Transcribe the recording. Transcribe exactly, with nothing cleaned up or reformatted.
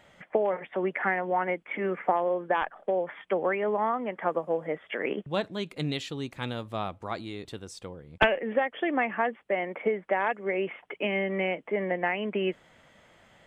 four, so we kind of wanted to follow that whole story along and tell the whole history. What, like, initially kind of uh, brought you to the story? Uh, it was actually my husband. His dad raced in it in the nineties.